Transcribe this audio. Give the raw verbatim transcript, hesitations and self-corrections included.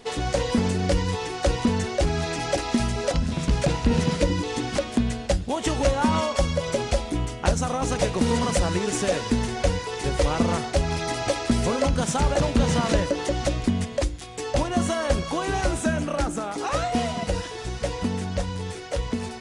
Mucho cuidado a esa raza que acostumbra salirse de farra. Uno nunca sabe, nunca sabe. Cuídense, cuídense, raza. ¡Ay!